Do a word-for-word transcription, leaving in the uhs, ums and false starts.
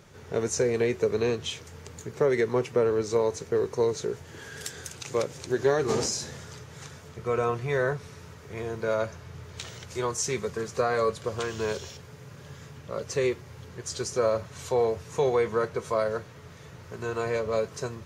I would say an eighth of an inch. We'd probably get much better results if it were closer. But regardless, I go down here, and uh, you don't see, but there's diodes behind that uh, tape. It's just a full full wave rectifier, and then I have a ten